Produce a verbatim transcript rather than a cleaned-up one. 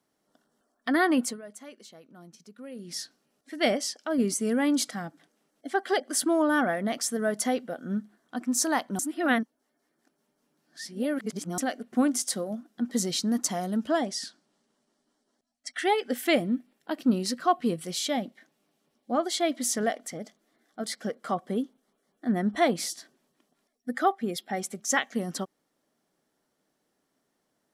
And I need to rotate the shape ninety degrees. For this, I'll use the Arrange tab. If I click the small arrow next to the Rotate button, I can select here. So here I can select the pointer tool and position the tail in place. To create the fin, I can use a copy of this shape. While the shape is selected, I'll just click Copy and then Paste. The copy is pasted exactly on top.